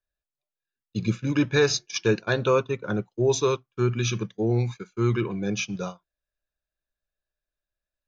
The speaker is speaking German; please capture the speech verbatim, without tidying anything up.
Die Geflügelpest stellt eindeutig eine große tödliche Bedrohung für Vögel und Menschen dar.